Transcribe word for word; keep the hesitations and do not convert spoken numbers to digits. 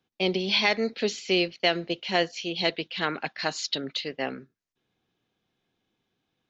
and he hadn't perceived them because he had become accustomed to them.